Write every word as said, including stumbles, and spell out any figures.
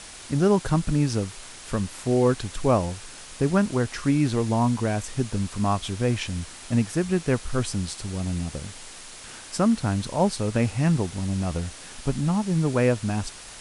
In little companies of from four to twelve, they went where trees or long grass hid them from observation, and exhibited their persons to one another. Sometimes also they handled one another, but not in the way of masked